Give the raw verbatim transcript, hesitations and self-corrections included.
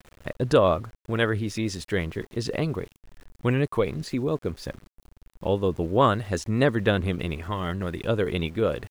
A dog, whenever he sees a stranger, is angry. When an acquaintance, he welcomes him. Although the one has never done him any harm, nor the other any good,